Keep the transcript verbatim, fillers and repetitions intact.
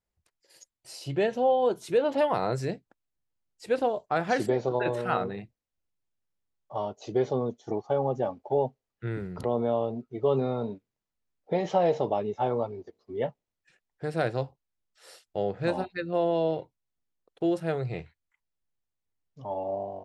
집에서 집에서 사용 안 하지? 집에서 아 할 수 있는데 잘 안 집에서, 해. 아, 집에서는 주로 사용하지 않고, 음. 그러면 이거는 회사에서 많이 사용하는 제품이야? 회사에서 어 어, 회사에서도 사용해. 어,